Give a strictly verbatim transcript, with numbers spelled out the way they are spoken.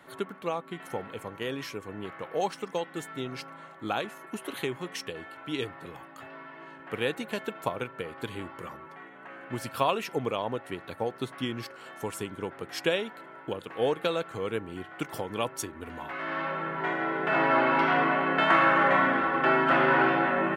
Die Übertragung vom evangelisch reformierten Ostergottesdienst live aus der Kirche Gsteig bei Interlaken. Predigt hat der Pfarrer Peter Hilbrand. Musikalisch umrahmt wird der Gottesdienst von Singgruppe Gsteig und an der Orgel hören wir der Konrad Zimmermann.